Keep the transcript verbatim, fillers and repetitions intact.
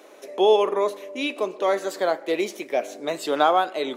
porros y con todas estas características. Mencionaban el